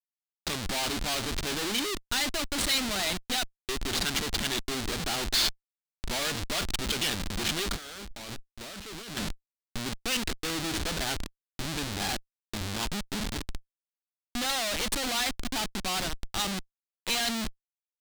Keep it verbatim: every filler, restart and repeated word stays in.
some body positivity. I felt the same way. Yep. If your central tenet is about large butts, which again, this may occur on larger women, you would think there would be some aspect even that is not. No, it's a lie from top to bottom. Um, and